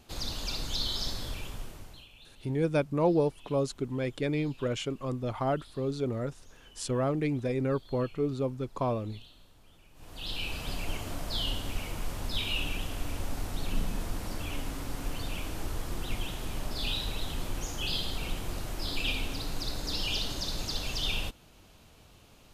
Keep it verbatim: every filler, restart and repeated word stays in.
He knew that no wolf claws could make any impression on the hard frozen earth surrounding the inner portals of the colony.